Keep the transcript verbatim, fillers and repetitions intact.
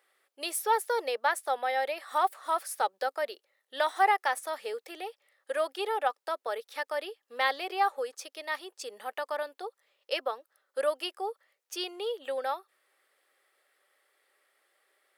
ନିଃଶ୍ୱାସ ନେବା ସମୟରେ ହଫ୍ ହଫ୍ ଶବ୍ଦ କରି ଲହରା କାଶ ହେଉଥିଲେ, ରୋଗୀର ରକ୍ତ ପରୀକ୍ଷା କରି ମ୍ୟାଲେରିଆ ହୋଇଛି କି ନାହିଁ ଚିହ୍ନଟ କରନ୍ତୁ ଏବଂ ରୋଗୀକୁ ଚିନି, ଲୁଣ